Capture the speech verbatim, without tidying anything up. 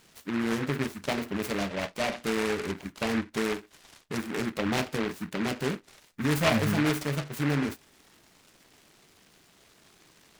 Y nosotros necesitamos como es el aguacate, el picante, el, el tomate, el jitomate. Y esa, uh-huh. esa mezcla, esa cocina nos